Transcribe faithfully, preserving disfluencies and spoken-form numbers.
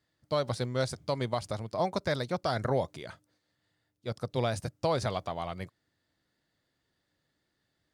toivoisin myös, että Tomi vastaisi, mutta onko teillä jotain ruokia, jotka tulee sitten toisella tavalla? Niin